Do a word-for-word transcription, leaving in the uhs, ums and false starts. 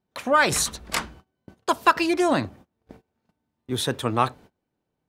Christ! What the fuck are you doing? You said to knock